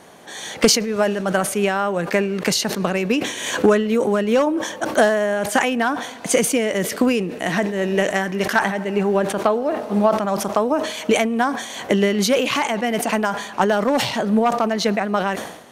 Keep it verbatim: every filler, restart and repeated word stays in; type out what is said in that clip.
كالشبيبة المدرسية والكشاف المغربي. واليوم سعينا تكوين هذا اللقاء هذا اللي هو التطوع المواطنة والتطوع، لأن الجائحة أبانت على روح المواطنة الجامعة المغاربة.